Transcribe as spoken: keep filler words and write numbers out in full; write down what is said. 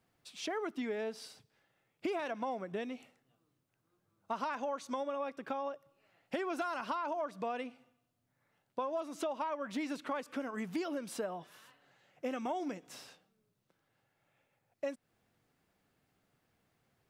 share with you is, he had a moment, didn't he? A high horse moment, I like to call it. He was on a high horse, buddy. But it wasn't so high where Jesus Christ couldn't reveal himself in a moment. And